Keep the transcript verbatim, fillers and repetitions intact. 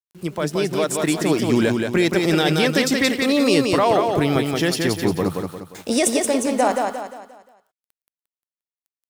не позднее двадцать третьего июля. При этом иноагенты теперь не имеют права принимать участие в выборах. Если кандидат